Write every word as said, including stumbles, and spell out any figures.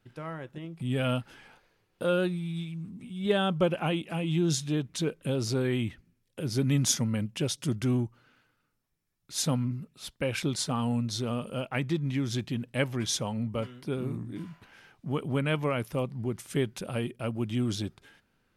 guitar, I think. Yeah. Uh, yeah, but I, I used it as a as an instrument just to do some special sounds. Uh, I didn't use it in every song, but uh, mm-hmm. w- whenever I thought would fit, I, I would use it.